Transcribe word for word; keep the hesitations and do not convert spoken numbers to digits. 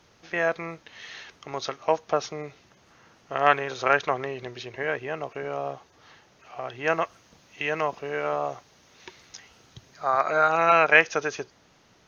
werden. Man muss halt aufpassen. Ah, nee, das reicht noch nicht. Ich nehme ein bisschen höher. Hier noch höher. Ja, hier noch, hier noch höher. Ja, äh, rechts hat es jetzt